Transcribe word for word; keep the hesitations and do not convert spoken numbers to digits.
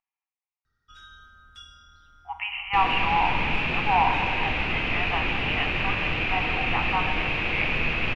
我必须要说，如果粉丝觉得之前说自己在演讲上的情绪